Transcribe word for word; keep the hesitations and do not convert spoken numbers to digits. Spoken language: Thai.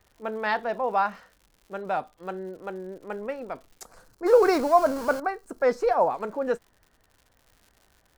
มันแมสไปเปล่าวะมันแบบมันมันมันไม่แบบไม่รู้ดิกูว่ามันมันไม่สเปเชียลอ่ะมันควรจะ